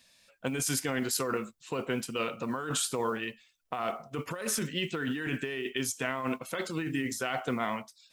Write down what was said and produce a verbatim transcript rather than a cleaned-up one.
and this is going to sort of flip into the, the merge story. Uh, the price of Ether year to date is down effectively the exact amount